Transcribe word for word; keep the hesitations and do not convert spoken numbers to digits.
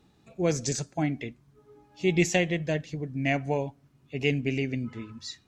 was disappointed. He decided that he would never again believe in dreams.